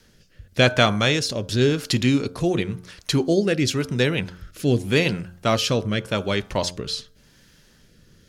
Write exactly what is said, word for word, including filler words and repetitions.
that thou mayest observe to do according to all that is written therein, for then thou shalt make thy way prosperous.